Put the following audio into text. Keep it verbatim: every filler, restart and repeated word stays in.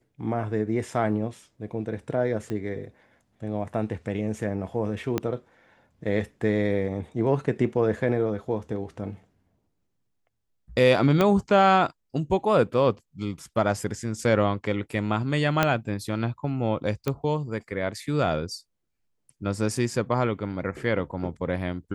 más de diez años de Counter-Strike, así que tengo bastante experiencia en los juegos de shooter. Este, ¿y vos qué tipo de género de juegos te gustan? Eh, a mí me gusta un poco de todo, l- para ser sincero, aunque el que más me llama la atención es como estos juegos de crear ciudades. No sé si sepas a lo que me refiero, como por ejemplo